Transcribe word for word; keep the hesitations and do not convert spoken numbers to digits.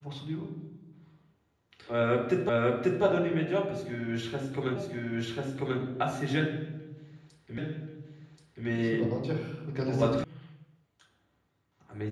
pour son duo? Euh, peut-être euh, peut-être pas dans l'immédiat parce que je reste quand même parce que je reste quand même assez jeune. Mais, mais on va mentir. Regardez ça. Ah, mais